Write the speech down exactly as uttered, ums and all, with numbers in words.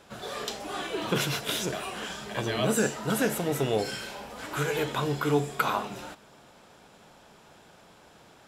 あのなぜなぜそもそもウクレレパンクロッカー